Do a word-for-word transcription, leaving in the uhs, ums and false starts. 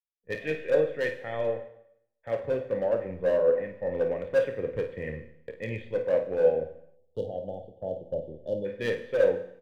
It just illustrates how how close the margins are in Formula One, especially for the pit team. Any slip up will will have massive consequences, and it did. So